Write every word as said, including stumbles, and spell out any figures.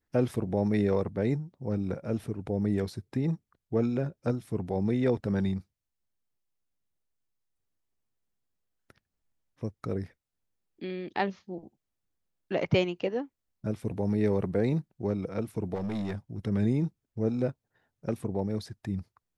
ألف وأربعمية وأربعين ولا ألف وأربعمية وستين ولا ألف وأربعمية وتمانين؟ فكري. مم، ألف و... لا تاني كده. ألف وأربعمية وأربعين ولا ألف وأربعمية وتمانين ولا ألف وأربعمية وستين؟